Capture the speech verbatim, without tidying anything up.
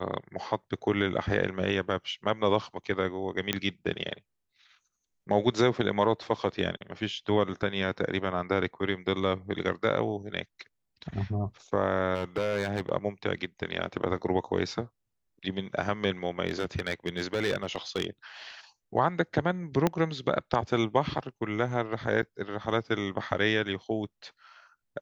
محاط بكل الأحياء المائية بقى، مش- مبنى ضخم كده جوه، جميل جدا يعني. موجود زيه في الإمارات فقط يعني، مفيش دول تانية تقريبا عندها الأكواريوم ده إلا في الغردقة وهناك. أها. فده يعني هيبقى ممتع جدا يعني، تبقى تجربة كويسة. دي من أهم المميزات هناك بالنسبة لي أنا شخصيا. وعندك كمان بروجرامز بقى بتاعت البحر كلها، الرحلات الرحلات البحرية، اليخوت،